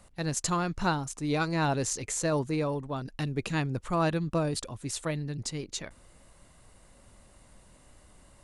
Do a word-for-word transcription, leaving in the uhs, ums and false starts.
And as time passed, the young artist excelled the old one and became the pride and boast of his friend and teacher.